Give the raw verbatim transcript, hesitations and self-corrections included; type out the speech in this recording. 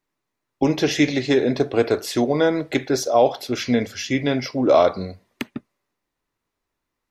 Unterschiedliche Interpretationen gibt es auch zwischen den verschiedenen Schularten.